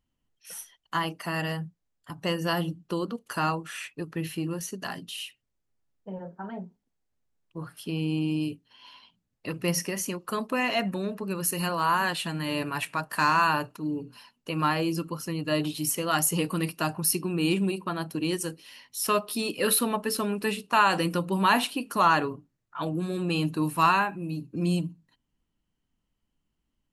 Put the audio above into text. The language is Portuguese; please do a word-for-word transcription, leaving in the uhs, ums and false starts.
Ai, cara, apesar de todo o caos, eu prefiro a cidade. Eu também. Porque eu penso que assim, o campo é, é bom porque você relaxa, né? É mais pacato, tem mais oportunidade de, sei lá, se reconectar consigo mesmo e com a natureza. Só que eu sou uma pessoa muito agitada, então por mais que, claro, algum momento eu vá me, me